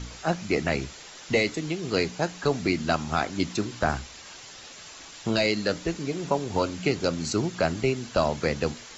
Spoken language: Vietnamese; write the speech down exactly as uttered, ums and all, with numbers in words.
ác địa này, để cho những người khác không bị làm hại như chúng ta. Ngay lập tức những vong hồn kia gầm rú cả lên tỏ vẻ đồng